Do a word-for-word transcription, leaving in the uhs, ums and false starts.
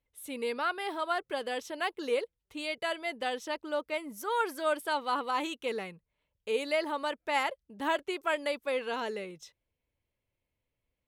सिनेमामे हमर प्रदर्शनक लेल थिएटरमे दर्शकलोकनि जोर जोरसँ वाहवाही कयलनि, एहि लेल हमर पैर धरती पर नहि पड़ि रहल अछि।